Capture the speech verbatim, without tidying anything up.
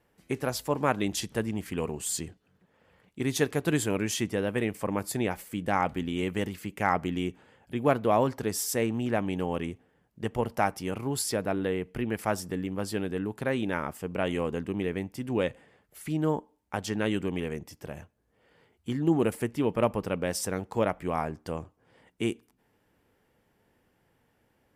e trasformarli in cittadini filorussi. I ricercatori sono riusciti ad avere informazioni affidabili e verificabili riguardo a oltre seimila minori deportati in Russia dalle prime fasi dell'invasione dell'Ucraina a febbraio del duemilaventidue fino a gennaio duemilaventitré. Il numero effettivo però potrebbe essere ancora più alto e